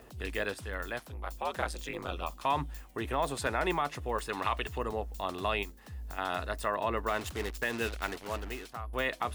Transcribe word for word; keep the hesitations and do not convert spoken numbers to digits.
you'll get us there, leftwingbackpodcast at gmail dot com, where you can also send any match reports in. We're happy to put them up online. Uh, that's our olive branch being extended, and if you want to meet us halfway, absolutely.